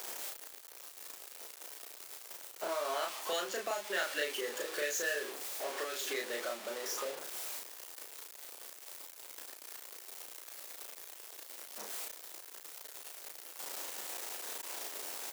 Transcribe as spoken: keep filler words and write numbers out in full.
हाँ, आप कौन से पाथ में अप्लाई किए थे, कैसे अप्रोच किए थे कंपनीज को?